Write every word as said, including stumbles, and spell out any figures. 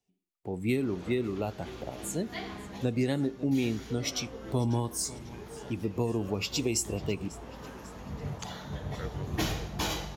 Po wielu, wielu latach pracy nabieramy umiejętności pomocy i wyboru właściwej strategii.